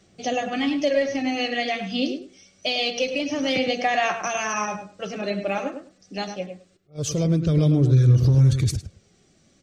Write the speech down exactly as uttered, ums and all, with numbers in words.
Tras las buenas intervenciones de Bryan Gil, eh, ¿qué piensas de él de cara a la próxima temporada? Gracias. Solamente hablamos de los jugadores que están.